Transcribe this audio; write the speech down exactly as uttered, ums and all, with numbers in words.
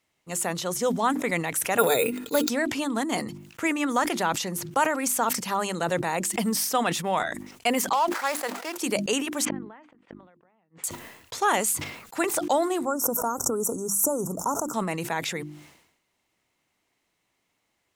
Essentials you'll want for your next getaway, like European linen, premium luggage options, buttery soft Italian leather bags, and so much more. And is all priced at fifty to eighty percent less than similar brands. Plus, Quince only works with factories that use safe and ethical manufacturing.